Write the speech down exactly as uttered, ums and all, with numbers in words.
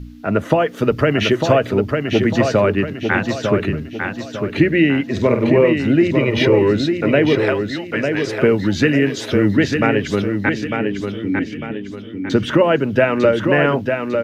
And the fight for the Premiership the title the premiership will be decided at Twickenham. Q B E is one of the world's leading insurers, and they will help and they will build resilience through risk management. Risk management. Subscribe and download now.